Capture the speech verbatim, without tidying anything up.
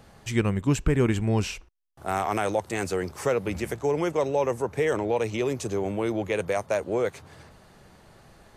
υγειονομικούς περιορισμούς. Uh, I know lockdowns are incredibly difficult and we've got a lot of repair and a lot of healing to do and we will get about that work.